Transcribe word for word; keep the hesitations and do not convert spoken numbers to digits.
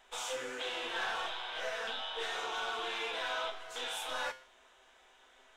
Shooting out and billowing out just like